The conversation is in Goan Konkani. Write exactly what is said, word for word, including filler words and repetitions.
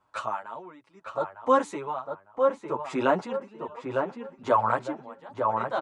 खाणावळीतली तत्पर सेवा तत्पर तपशिलांचेर तपशिलांचेर जेवणाची जेवणाची